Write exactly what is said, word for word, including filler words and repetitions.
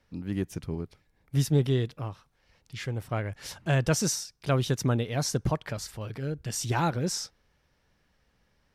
Wie geht's dir, Tobit? Wie es mir geht? Ach, die schöne Frage. Äh, das ist, glaube ich, jetzt meine erste Podcast-Folge des Jahres.